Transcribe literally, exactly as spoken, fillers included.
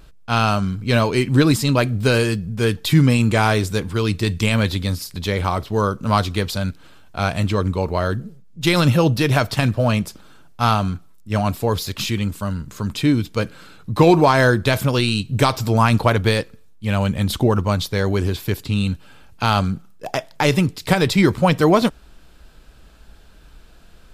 Um, you know, it really seemed like the the two main guys that really did damage against the Jayhawks were Namaja Gibson uh, and Jordan Goldwire. Jalen Hill did have ten points, um, you know, on four of six shooting from from twos, but Goldwire definitely got to the line quite a bit, you know, and, and scored a bunch there with his fifteen. Um, I, I think kind of to your point, there wasn't